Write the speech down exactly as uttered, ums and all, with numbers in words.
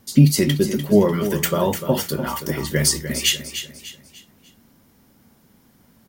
disputed with the Quorum of the Twelve often after his resignation.